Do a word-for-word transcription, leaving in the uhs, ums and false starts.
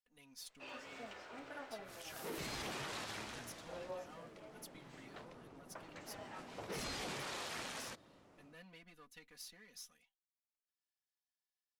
story to Charlie. Let's calm down, let's be real, and let's give them some purpose. And then maybe they'll take us seriously.